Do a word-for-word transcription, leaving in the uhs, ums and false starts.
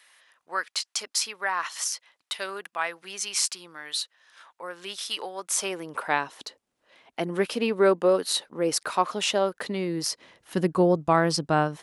worked tipsy rafts towed by wheezy steamers or leaky old sailing craft, and rickety rowboats raced cockleshell canoes for the gold bars above.